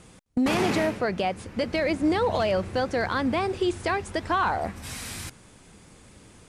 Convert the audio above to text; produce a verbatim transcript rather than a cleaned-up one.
Manager forgets that there is no oil filter on, then he starts the car.